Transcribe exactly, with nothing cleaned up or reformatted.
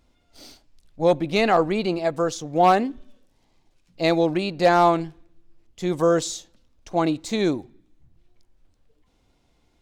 We'll begin our reading at verse one, and we'll read down to verse twenty-two.